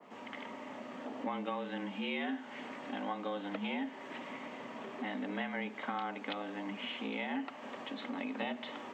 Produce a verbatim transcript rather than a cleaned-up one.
One goes in here, and one goes in here. And the memory card goes in here, just like that.